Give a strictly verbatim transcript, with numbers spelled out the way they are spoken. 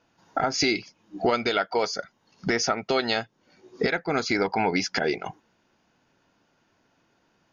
Así, Juan de la Cosa, de Santoña, era conocido como vizcaíno.